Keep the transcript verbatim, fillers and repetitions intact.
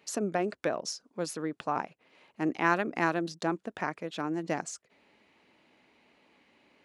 Some bank bills, was the reply, and Adam Adams dumped the package on the desk.